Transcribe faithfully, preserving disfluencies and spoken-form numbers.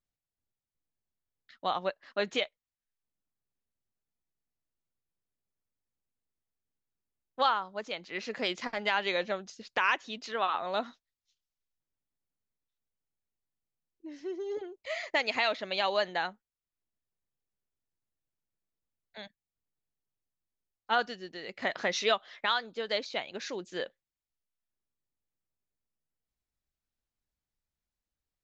我我我姐，哇，我简直是可以参加这个这么答题之王了。那你还有什么要问的？嗯，哦，对对对对，很很实用。然后你就得选一个数字。